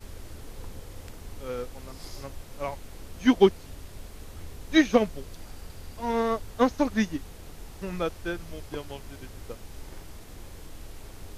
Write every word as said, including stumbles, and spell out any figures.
Euh, on a, on a, alors, du rôti, du jambon, un, un sanglier. On a tellement bien mangé des pizzas.